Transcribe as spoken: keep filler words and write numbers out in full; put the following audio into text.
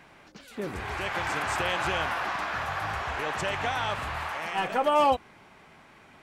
Dickinson stands in. He'll take off. Yeah, come on.